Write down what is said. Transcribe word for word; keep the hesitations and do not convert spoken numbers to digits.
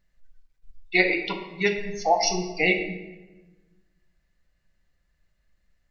Der etablierten Forschung gelten